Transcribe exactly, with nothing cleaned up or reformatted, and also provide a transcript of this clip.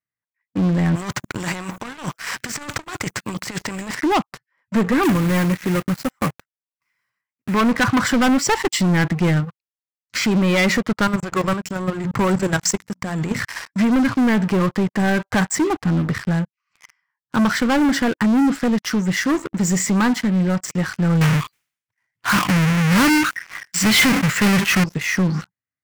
אם להיענות להם או לא, וזה אוטומטית מוציא אותי מנפילות, וגם מונע נפילות נוספות. בואו ניקח מחשבה נוספת שנאתגר, שהיא מייאשת אותנו וגורמת לנו ליפול ולהפסיק את התהליך, ואם אנחנו נאתגר אותה, היא תעצים אותנו בכלל. המחשבה למשל, אני נופלת שוב ושוב, וזה סימן שאני לא אצליח לעולם. האומנם זה שאני נופלת שוב ושוב,